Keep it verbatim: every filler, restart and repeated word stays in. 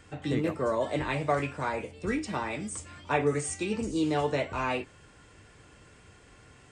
being a girl, and I have already cried three times. I wrote a scathing email that I